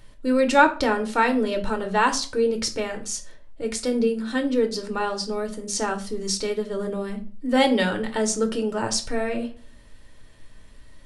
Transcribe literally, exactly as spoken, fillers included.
We were dropped down finally upon a vast green expanse, extending hundreds of miles north and south through the state of Illinois, then known as Looking Glass Prairie.